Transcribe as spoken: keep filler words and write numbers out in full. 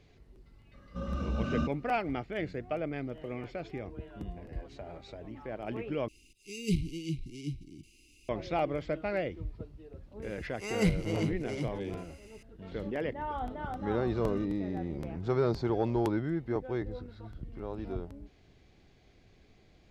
Je comprends, mais enfin, c'est pas la même prononciation. Mm. Ça, ça diffère à l'uclog. Donc, sabre, c'est pareil. Euh, chaque commune a son, son dialecte. Mais là, ils ont, ils, vous avez dansé le rondeau au début, et puis après, qu'est-ce que tu leur dis de...